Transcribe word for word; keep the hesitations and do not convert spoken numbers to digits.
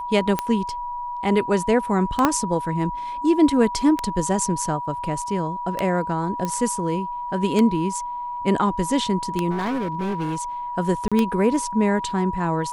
He had no fleet, and it was therefore impossible for him even to attempt to possess himself of Castile, of Aragon, of Sicily, of the Indies, in opposition to the united navies of the three greatest maritime powers